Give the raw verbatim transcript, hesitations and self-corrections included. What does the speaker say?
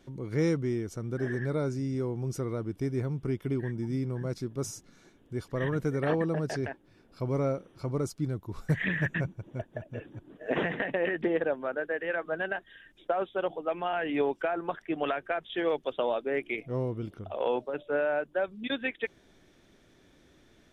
غیب سندرې نه راځي او موږ سره رابطې دي هم پرې کړي غوندې دي. نو ما چې بس د خبرونه ته دراولم چې خبره خبره سپینه کو. ډیره مننه ډیره مننه. تاسو سره خو زما یو کال مخکې ملاقات شوی په ثوابه کې. او بالکل. او بس د میوزیک